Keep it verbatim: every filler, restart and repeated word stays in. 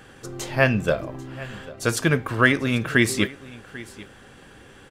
ten though. So that's going to greatly increase the